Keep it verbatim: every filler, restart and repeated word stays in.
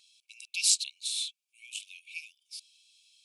In the distance rose low hills.